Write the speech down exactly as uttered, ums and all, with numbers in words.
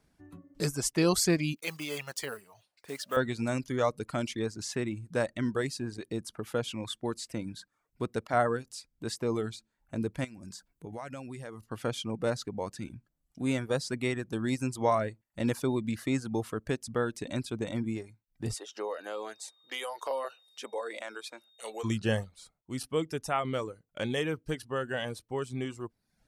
is the Steel City N B A material. Pittsburgh is known throughout the country as a city that embraces its professional sports teams, with the Pirates, the Steelers, and the Penguins. But why don't we have a professional basketball team? We investigated the reasons why and if it would be feasible for Pittsburgh to enter the N B A. This is Jordan Owens, Dion Carr, Jabari Anderson, and Willie James. We spoke to Ty Miller, a native Pittsburgher and sports news reporter.